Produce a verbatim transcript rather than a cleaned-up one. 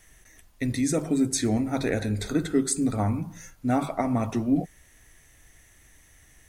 In dieser Position hatte er den dritthöchsten Rang nach Ahmadu